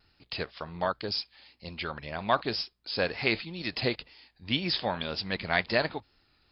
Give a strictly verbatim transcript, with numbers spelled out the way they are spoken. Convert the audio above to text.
tip from Marcus in Germany. Now Marcus said, hey, if you need to take these formulas and make an identical